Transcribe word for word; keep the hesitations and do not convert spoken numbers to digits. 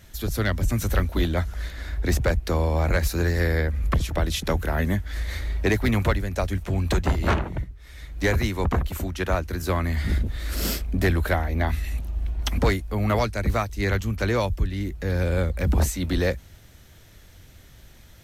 La situazione è abbastanza tranquilla rispetto al resto delle principali città ucraine ed è quindi un po' diventato il punto di, di arrivo per chi fugge da altre zone dell'Ucraina. Poi una volta arrivati e raggiunta Leopoli eh, è possibile